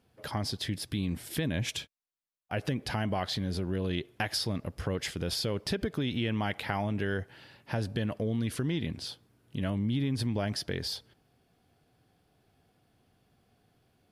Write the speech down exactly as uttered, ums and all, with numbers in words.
constitutes being finished, I think time boxing is a really excellent approach for this. So typically, Ian, my calendar has been only for meetings, you know, meetings in blank space.